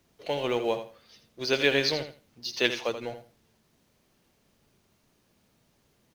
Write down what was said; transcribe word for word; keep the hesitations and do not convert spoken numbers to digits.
Prendre le roi. Vous avez raison, dit-elle froidement.